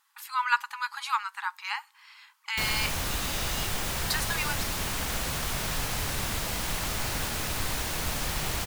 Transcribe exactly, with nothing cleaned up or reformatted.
Mówiłam lata temu, jak chodziłam na terapię i często miałem